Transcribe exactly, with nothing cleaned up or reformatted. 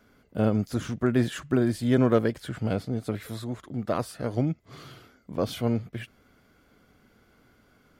ähm, zu schubladisieren oder wegzuschmeißen. Jetzt habe ich versucht, um das herum, was schon